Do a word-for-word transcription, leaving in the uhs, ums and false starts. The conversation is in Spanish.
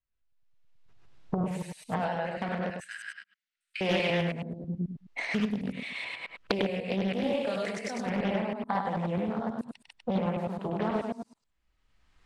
Eh, eh, ¿En qué contexto me veo atendiendo en el futuro?